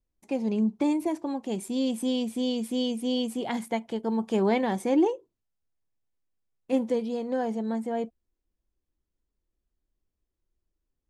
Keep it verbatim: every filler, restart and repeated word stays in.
que son intensas, como que sí, sí, sí, sí, sí, sí, hasta que como que bueno, hacerle. Entonces yo dije, no, ese man se va a ir.